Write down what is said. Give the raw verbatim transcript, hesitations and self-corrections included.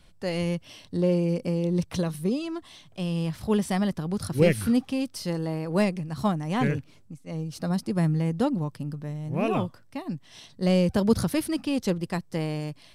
לכלבים, הפכו לסמל לתרבות חפיפניקית של וג, נכון, היה לי. השתמשתי בהם לדוג ווקינג בניו יורק, כן. לתרבות חפיפניקית של בדיקת